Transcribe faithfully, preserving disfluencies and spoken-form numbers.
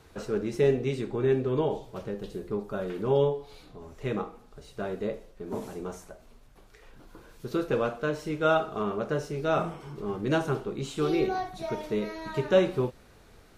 私はにせんにじゅうごねんどの私たちの教会のテーマ、主題でもありました。そして私が私が皆さんと一緒に作っていきたい教会、